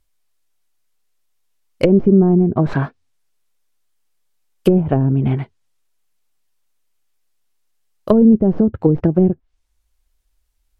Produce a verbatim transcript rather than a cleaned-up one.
Ensimmäinen osa. Kehrääminen. Oi mitä sotkuista ver...